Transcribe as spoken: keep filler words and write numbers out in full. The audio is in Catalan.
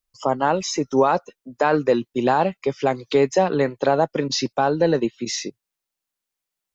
Fanal situat dalt del pilar que flanqueja l'entrada principal de l'edifici.